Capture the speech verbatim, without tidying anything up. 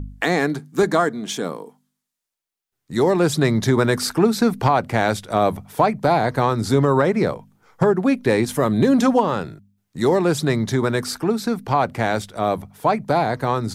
and The Garden Show. You're listening to an exclusive podcast of Fight Back on Zoomer Radio, heard weekdays from noon to one. You're listening to an exclusive podcast of Fight Back on